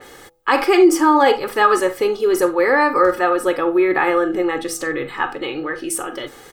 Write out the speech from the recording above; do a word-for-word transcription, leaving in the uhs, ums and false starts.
I couldn't tell, like, if that was a thing he was aware of or if that was, like, a weird island thing that just started happening where he saw dead.